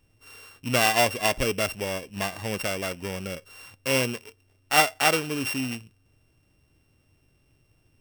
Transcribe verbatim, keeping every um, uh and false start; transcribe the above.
You know, I also I played basketball my whole entire life growing up, and I I didn't really see